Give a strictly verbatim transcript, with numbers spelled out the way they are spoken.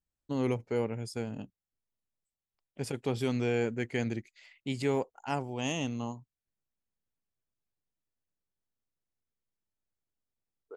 Uno de los peores, ese, esa actuación de, de Kendrick. Y yo, ah, bueno.